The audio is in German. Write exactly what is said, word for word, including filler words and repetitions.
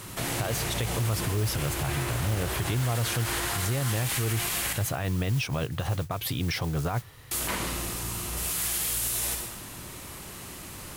Da ist, steckt irgendwas Größeres dahinter. Ne? Für den war das schon sehr merkwürdig, dass ein Mensch, weil das hatte Babsi ihm schon gesagt,